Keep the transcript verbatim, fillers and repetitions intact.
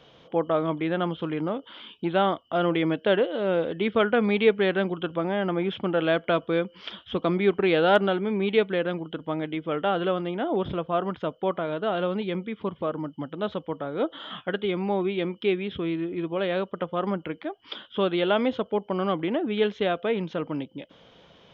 போட்டாங்க அப்படின்னு தான் நம்ம சொல்லியிருந்தோம். இதான் அதனுடைய மெத்தடு. டிஃபால்ட்டாக மீடியா பிளேயர் தான் கொடுத்துருப்பாங்க. நம்ம யூஸ் பண்ணுற லேப்டாப்பு, ஸோ கம்ப்யூட்டர் எதாக இருந்தாலுமே மீடியா பிளேயர் தான் கொடுத்துருப்பாங்க டிஃபால்ட்டாக. அதில் வந்தீங்கன்னா ஒரு சில ஃபார்மெட் சப்போர்ட் ஆகாது. அதில் வந்து எம்பி ஃபோர் ஃபார்மெட் மட்டும்தான் சப்போர்ட் ஆகும். அடுத்து எம்ஓவி, எம்கேவி, ஸோ இது இது போல் ஏகப்பட்ட ஃபார்மெட் இருக்குது. ஸோ அது எல்லாமே சப்போர்ட் பண்ணணும் அப்படின்னா விஎல்சி ஆப்பை இன்ஸ்டால் பண்ணிக்கங்க.